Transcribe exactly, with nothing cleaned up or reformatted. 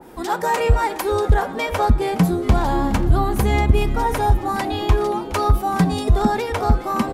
No carry my two, drop me forget to buy. Don't say because of money you won't go funny. Don't go come.